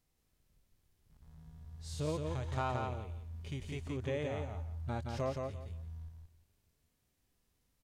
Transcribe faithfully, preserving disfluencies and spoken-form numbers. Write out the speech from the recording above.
Sotatai Kifikudea Natroti